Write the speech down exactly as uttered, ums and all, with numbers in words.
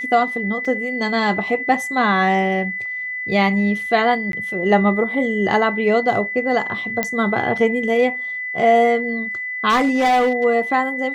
طبعا في النقطة دي ان انا بحب اسمع آه، يعني فعلا ف- لما بروح ال- العب رياضة او كده، لا احب اسمع بقى اغاني اللي هي آم، عالية، وفعلا زي